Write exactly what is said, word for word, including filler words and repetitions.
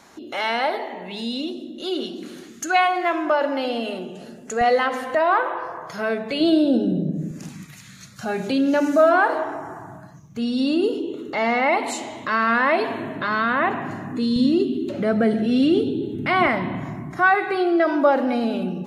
L V E. twelve number name. twelve after thirteen. thirteen number. T H I R T E E N. thirteen number name.